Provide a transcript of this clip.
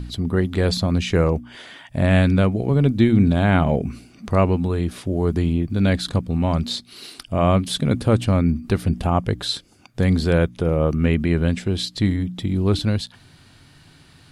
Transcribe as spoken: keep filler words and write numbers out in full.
some great guests on the show. And uh, what we're going to do now, probably for the, the next couple of months, uh, I'm just going to touch on different topics, things that uh, may be of interest to, to you listeners.